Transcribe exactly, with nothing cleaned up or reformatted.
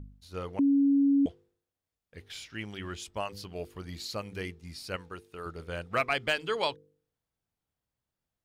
is uh, extremely responsible for the Sunday, December third event. Rabbi Bender, welcome.